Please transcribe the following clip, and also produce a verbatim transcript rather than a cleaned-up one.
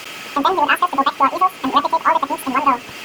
And then he would ask us to go back to our easels and replicate all the techniques in one go.